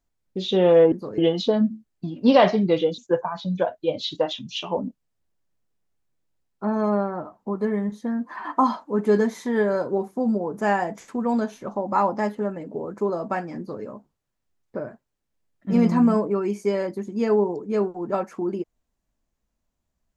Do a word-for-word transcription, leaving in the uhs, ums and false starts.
就是人生，你你感觉你的人生的发生转变是在什么时候呢？呃，我的人生哦，我觉得是我父母在初中的时候把我带去了美国住了半年左右。对，因为他们嗯有一些就是业务业务要处理。